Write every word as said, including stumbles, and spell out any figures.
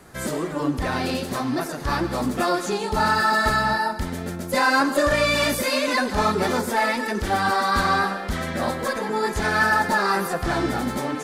ศูนย์รวมใจธรรมสถานกล่อมเราชีวาจามจุรีสีดังทองอย่าลดแสงกันตราดอกพุทธบูชาบานสะพรั่งลำโพง